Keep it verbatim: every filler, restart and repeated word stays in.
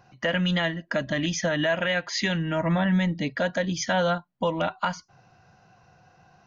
terminal cataliza la reacción normalmente catalizada por la asp.